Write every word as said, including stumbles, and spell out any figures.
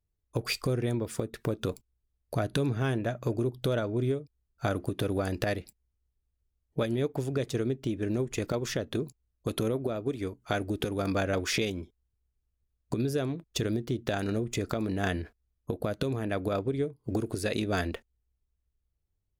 okuhika orurembo Fort Portal. Kwata omuhanda ogurikutoora buryo aha ruguuto rwa Ntare. Wanyuma y'okuvuga kilomita ibiri n'obucweka bushatu, otoora ogwa buryo aha ruguuto rwa Mbarara-Bushenyi. Gumizamu kilomita itaano n'obucweka munaana, okwata omuhanda gwa buryo ogurikuza Ibanda.